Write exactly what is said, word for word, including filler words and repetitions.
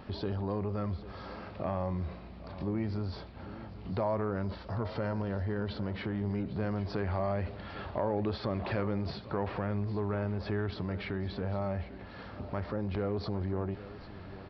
You say hello to them. Um, Louise's daughter and her family are here, so make sure you meet them and say hi. Our oldest son Kevin's girlfriend Loren is here, so make sure you say hi. My friend Joe, some of you already